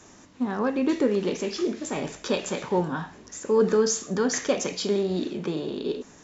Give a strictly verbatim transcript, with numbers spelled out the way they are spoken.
ya what do you do to relax actually because I have cats at home ah so those those cats actually they